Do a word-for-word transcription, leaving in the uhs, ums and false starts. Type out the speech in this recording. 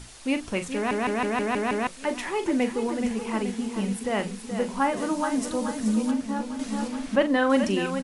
We had placed her. I tried to make the woman take Hattie Hiki instead, the quiet little one who stole the communion cup, but no, indeed.